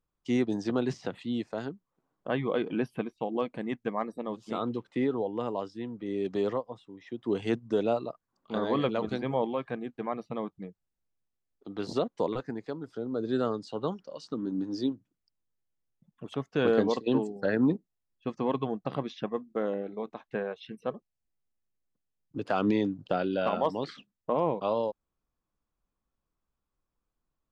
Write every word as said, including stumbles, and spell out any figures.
كي بنزيما لسه فيه فاهم. ايوه ايوه، لسه لسه والله كان يد معانا سنه لسه واتنين. عنده كتير والله العظيم، بي... بيرقص ويشوت ويهد. لا لا ما انا بقول انا لك لو كان بنزيما والله كان يد معانا سنه واتنين. بالظبط والله كان يكمل في ريال مدريد. انا انصدمت اصلا من بنزيما، وشفت ما كانش ينفع برضو فاهمني. شفت برضو منتخب الشباب آه، اللي هو تحت عشرين سنه بتاع مين؟ بتاع بتاع ال- مصر. مصر. اه اه